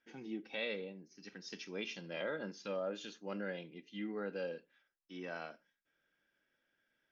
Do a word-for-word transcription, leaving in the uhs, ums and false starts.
from the U K, and it's a different situation there. And so I was just wondering if you were the the uh,